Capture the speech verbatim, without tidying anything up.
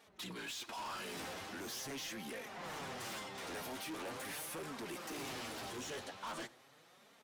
Optimus Prime, le seize juillet. L'aventure la plus fun de l'été. Vous êtes avec